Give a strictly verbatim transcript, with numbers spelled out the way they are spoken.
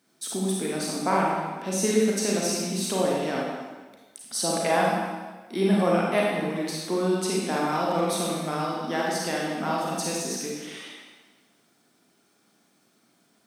skuespiller som barn. Persetti fortæller sin historie her, som er, indeholder alt muligt. Både ting, der er meget voldsomme, meget hjerteskærende, meget fantastiske.